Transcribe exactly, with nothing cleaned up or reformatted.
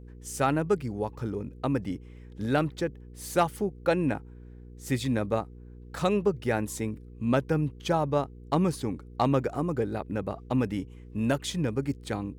ꯁꯥꯟꯅꯕꯒꯤ ꯋꯥꯈꯜꯂꯣꯟ ꯑꯃꯗꯤ ꯂꯝꯆꯠ ꯁꯥꯐꯨ ꯀꯟꯅ ꯁꯤꯖꯤꯟꯅꯕ, ꯈꯪꯕ ꯒ꯭ꯌꯥꯟꯁꯤꯡ ꯃꯇꯝ ꯆꯥꯕ ꯑꯃꯁꯨꯡ ꯑꯃꯒ ꯑꯃꯒ ꯂꯥꯞꯅꯕ ꯑꯃꯗꯤ ꯅꯛꯁꯤꯟꯅꯕꯒꯤ ꯆꯥꯡ